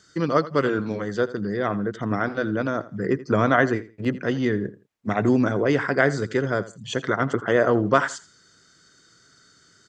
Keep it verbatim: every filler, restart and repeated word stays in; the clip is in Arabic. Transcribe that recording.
دي من أكبر المميزات اللي هي عملتها معانا، اللي أنا بقيت لو أنا عايز أجيب أي معلومة أو أي حاجة عايز أذاكرها بشكل عام في الحياة أو بحث